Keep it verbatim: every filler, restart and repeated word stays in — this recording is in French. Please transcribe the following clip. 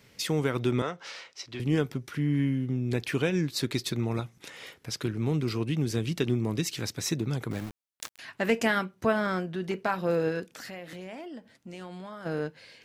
Vers demain, c'est devenu un peu plus naturel ce questionnement-là. Parce que le monde d'aujourd'hui nous invite à nous demander ce qui va se passer demain quand même. Avec un point de départ euh, très réel, néanmoins, euh,